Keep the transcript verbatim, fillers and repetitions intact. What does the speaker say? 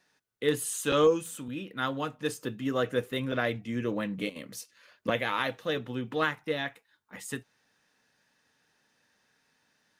is so sweet, and I want this to be like the thing that I do to win games. Like I play a blue black deck, I sit